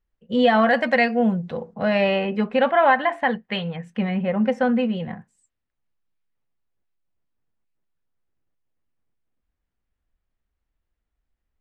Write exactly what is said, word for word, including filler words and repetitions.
Y ahora te pregunto, eh, yo quiero probar las salteñas, que me dijeron que son divinas.